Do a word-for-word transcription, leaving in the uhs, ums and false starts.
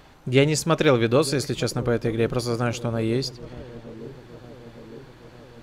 Я не смотрел видосы, если честно, по этой игре. Я просто знаю, что она есть.